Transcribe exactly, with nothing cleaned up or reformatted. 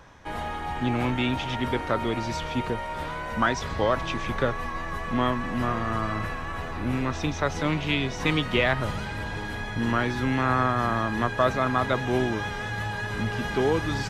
E num ambiente de Libertadores isso fica mais forte, fica uma, uma, uma sensação de semi-guerra, mas uma, uma paz armada boa, em que todos